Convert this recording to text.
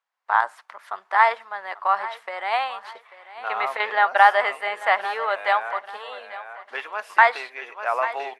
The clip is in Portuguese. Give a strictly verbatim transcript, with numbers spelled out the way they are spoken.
passo pro fantasma, né? Corre diferente, não, que me fez lembrar assim, da Residência Rio é, até um pouquinho. Mesmo assim, Mas, teve, mesmo ela assim, voltou